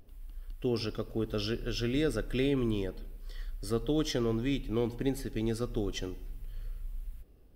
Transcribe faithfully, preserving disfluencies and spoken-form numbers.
Тоже какое-то железо, клейм нет. Заточен он, видите, но он в принципе не заточен.